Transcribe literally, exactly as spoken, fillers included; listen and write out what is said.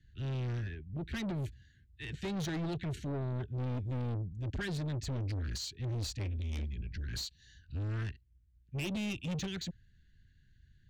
uh, what kind of things are you looking for the, the, the president to address in his State of the Union address? Uh, maybe he talks